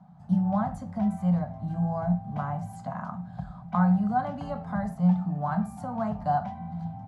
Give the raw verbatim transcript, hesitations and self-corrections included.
You want to consider your lifestyle. Are you going to be a person who wants to wake up